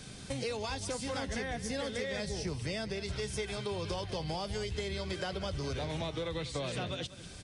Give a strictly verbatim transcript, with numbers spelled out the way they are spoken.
Eu acho que se, não, greve, se não tivesse chovendo, eles desceriam do, do automóvel e teriam me dado uma dura. Dava uma dura gostosa.